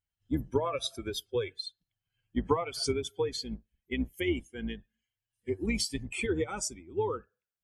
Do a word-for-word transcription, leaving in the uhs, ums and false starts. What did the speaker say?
You've brought us to this place. You brought us to this place in, in faith and in, at least in curiosity. Lord,